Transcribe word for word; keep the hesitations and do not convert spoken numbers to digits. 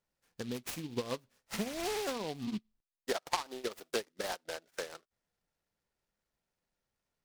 that makes you love him. Yeah, Ponyo's a big Mad Men fan.